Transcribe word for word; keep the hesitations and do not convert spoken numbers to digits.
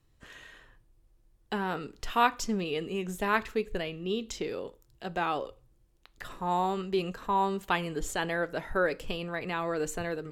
um, talk to me in the exact week that I need to about calm, being calm, finding the center of the hurricane right now, or the center of the